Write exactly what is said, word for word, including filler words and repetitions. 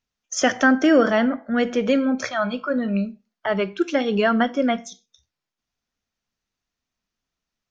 Certains théorèmes ont été démontrés en économie avec toute la rigueur mathématique.